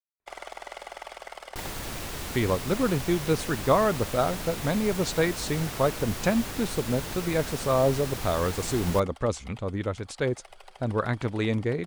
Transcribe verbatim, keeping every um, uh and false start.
feel at liberty to disregard the fact that many of the states seemed quite content to submit to the exercise of the powers assumed by the President of the United States and were actively engaged